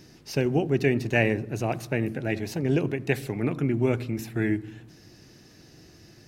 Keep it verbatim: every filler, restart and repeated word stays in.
So what we're doing today, as I'll explain a bit later, is something a little bit different. We're not going to be working through